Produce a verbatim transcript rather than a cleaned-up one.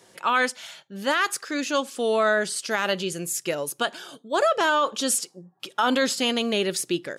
ours, that's crucial for strategies and skills. But what about just understanding native speakers?